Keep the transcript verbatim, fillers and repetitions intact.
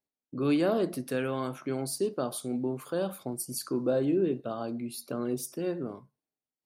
Goya était alors influencé par son beau-frère Francisco Bayeux et par Agustín Esteve.